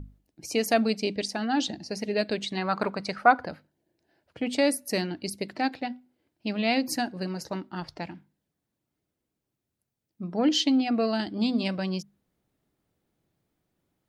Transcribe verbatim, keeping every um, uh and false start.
Все события и персонажи, сосредоточенные вокруг этих фактов, включая сцену из спектакля, являются вымыслом автора. Больше не было ни неба, ни